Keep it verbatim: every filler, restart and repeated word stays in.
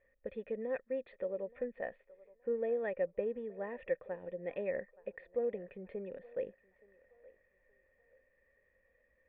but he could not reach the little princess, who lay like a baby laughter cloud in the air, exploding continuously.